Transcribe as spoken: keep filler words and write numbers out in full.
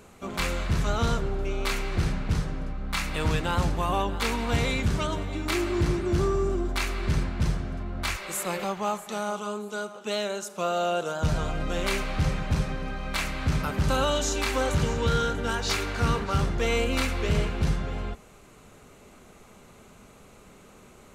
For me. And when I walked away from you, it's like I walked out on the best part of me. I thought she was the one I should call my baby.